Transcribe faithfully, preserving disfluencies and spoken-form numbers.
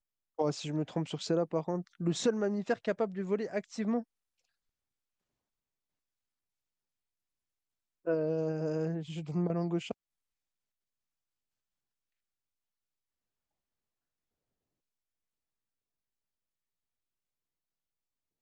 Oh, si je me trompe sur celle-là, par contre. Le seul mammifère capable de voler activement. Euh, je donne ma langue au chat.